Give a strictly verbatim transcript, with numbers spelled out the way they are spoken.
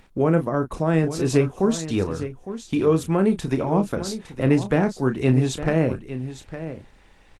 One of our clients is a horse dealer. He owes money to the office and is backward in his pay.